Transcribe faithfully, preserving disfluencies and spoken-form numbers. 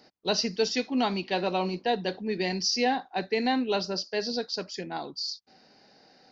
La situació econòmica de la unitat de convivència atenen les despeses excepcionals.